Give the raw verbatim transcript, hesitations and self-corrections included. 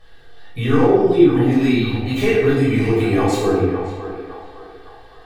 You're only really, you can't really be looking elsewhere